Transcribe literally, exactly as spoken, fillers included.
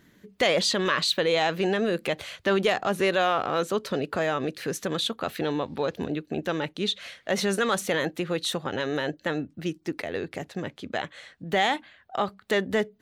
teljesen másfelé elvinnem őket. De ugye azért az otthoni kaja, amit főztem, az sokkal finomabb volt mondjuk, mint a Mac is, és ez nem azt jelenti, hogy soha nem ment, nem vittük el őket Macibe. De, a, de, de